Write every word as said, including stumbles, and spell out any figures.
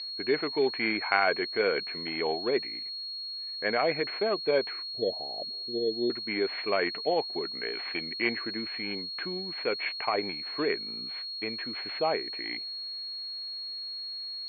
The difficulty had occurred to me already, and I had felt that perhaps there would be a slight awkwardness in introducing two such tiny friends into society.